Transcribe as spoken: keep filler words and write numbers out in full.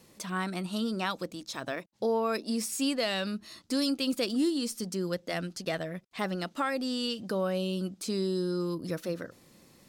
time and hanging out with each other. Or you see them doing things that you used to do with them together, having a party, going to your favorite